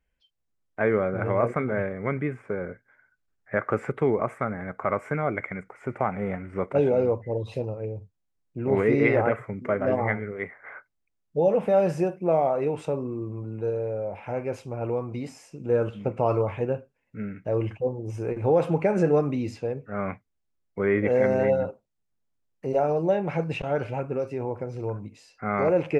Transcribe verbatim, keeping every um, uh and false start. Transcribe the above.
ايوه، هو اصلا ون بيس هي قصته اصلا يعني قراصنة، ولا كانت قصته عن ايه يعني بالظبط ايوه ايوه، عشان؟ قراصنة ايوه. وايه لوفي ايه عايز هدفهم؟ طيب عايزين يطلع. يعملوا ايه؟ هو لوفي عايز يطلع يوصل لحاجة اسمها الوان بيس، اللي هي القطعة الواحدة امم. أو الكنز. هو اسمه كنز الوان بيس، فاهم؟ اه. وايه دي بتعمل ايه دي؟ آه يعني والله ما حدش عارف لحد دلوقتي هو كنز الوان بيس ولا اه.